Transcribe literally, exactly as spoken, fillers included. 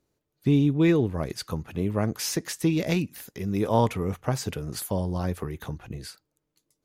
The Wheelwrights Company ranks sixty-eighth in the order of precedence for livery companies.